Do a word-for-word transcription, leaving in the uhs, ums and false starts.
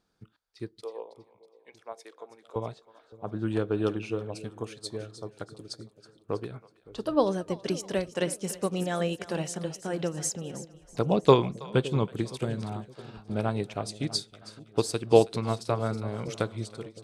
tieto informácie komunikovať, aby ľudia vedeli, že vlastne v Košiciach sa takéto veci robia. Čo to bolo za tie prístroje, ktoré ste spomínali, ktoré sa dostali do vesmíru? Tak bolo to väčšinou prístroje na meranie častíc. V podstate bolo to nastavené už tak historicky.